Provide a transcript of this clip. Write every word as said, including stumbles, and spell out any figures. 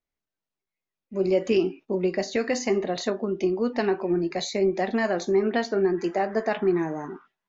Butlletí: publicació que centra el seu contingut en la comunicació interna dels membres d'una entitat determinada.